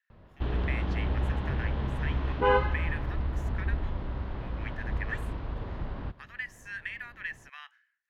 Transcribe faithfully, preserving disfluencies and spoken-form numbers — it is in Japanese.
ホームページ朝日課内のサイト、メール、ファックスからも応募いただけます。アドレス、メールアドレスは